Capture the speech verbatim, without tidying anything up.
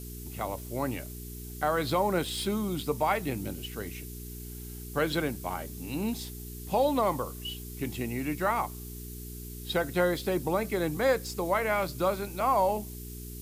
In California, Arizona sues the Biden administration. President Biden's poll numbers continue to drop. Secretary of State Blinken admits the White House doesn't know